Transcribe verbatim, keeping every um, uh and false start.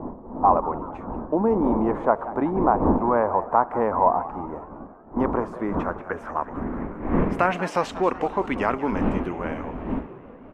alebo nič. Umením je však prijímať druhého takého, aký je. Nepresviečať bez hlavy. Snažme sa skôr pochopiť argumenty druhého.